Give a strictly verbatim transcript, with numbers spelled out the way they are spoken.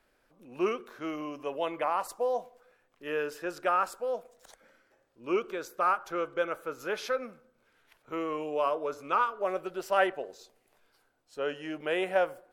Luke, who the one gospel is his gospel, Luke is thought to have been a physician who uh, was not one of the disciples. So you may have